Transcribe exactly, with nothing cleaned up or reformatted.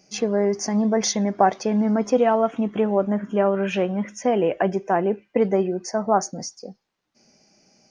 ограничиваются небольшими партиями материалов, непригодных для оружейных целей, а детали придаются гласности.